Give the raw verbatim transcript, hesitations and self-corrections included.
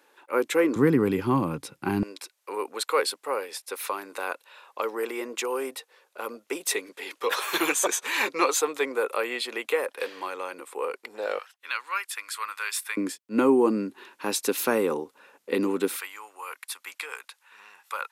I trained really, really hard and was quite surprised to find that I really enjoyed um, beating people. This is not something that I usually get in my line of work. No. You know, writing's one of those things. No one has to fail in order for your work to be good. But